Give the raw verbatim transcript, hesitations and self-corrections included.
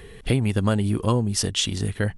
"Pay me the money you owe me," said Cheesacre,